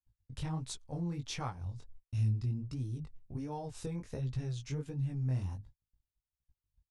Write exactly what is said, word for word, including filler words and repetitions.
Count's only child, and indeed we all think that it has driven him mad.